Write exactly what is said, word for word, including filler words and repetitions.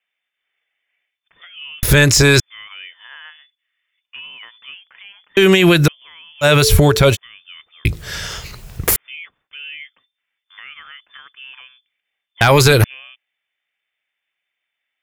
Fences. To me with the Levis four touch. That was it.